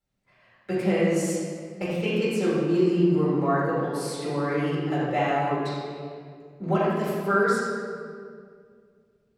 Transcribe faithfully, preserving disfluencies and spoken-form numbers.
because I think it's a really remarkable story about one of the first